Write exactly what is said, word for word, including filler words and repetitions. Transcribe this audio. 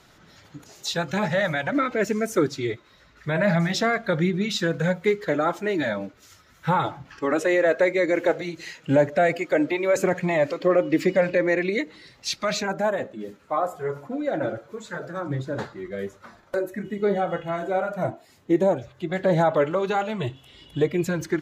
श्रद्धा है मैडम, आप ऐसे मत सोचिए। मैंने हमेशा कभी भी श्रद्धा के खिलाफ नहीं गया हूँ। हाँ, थोड़ा सा ये रहता है कि अगर कभी लगता है कि कंटिन्यूअस रखने हैं तो थोड़ा डिफिकल्ट है मेरे लिए, पर श्रद्धा रहती है। पास रखूँ या ना रखूँ, श्रद्धा हमेशा रहती है गाइस। संस्कृति को यहाँ बैठाया जा रहा था इधर कि बेटा यहाँ पढ़ लो उजाले में, लेकिन संस्कृति